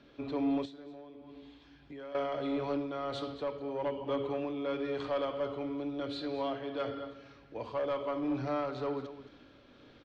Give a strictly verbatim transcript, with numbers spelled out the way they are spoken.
أنتم مسلمون. يا أيها الناس اتقوا ربكم الذي خلقكم من نفس واحدة وخلق منها زوجها